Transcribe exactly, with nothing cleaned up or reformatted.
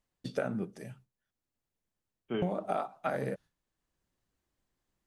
quitándote. Sí. ¿No? A, a,